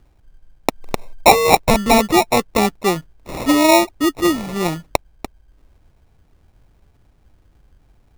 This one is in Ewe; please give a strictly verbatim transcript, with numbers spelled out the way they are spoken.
Abladzo etɔ̃ ko ye ŋuti ve.